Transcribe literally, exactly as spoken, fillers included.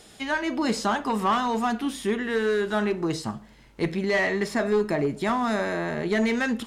Et dans les bouessins qu'on vend, on vend tout seul euh, dans les bouessins. Et puis le, le saveux calétian, il euh, y en a même